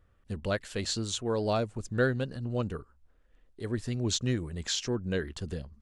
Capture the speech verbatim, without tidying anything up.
Their black faces were alive with merriment and wonder. Everything was new and extraordinary to them.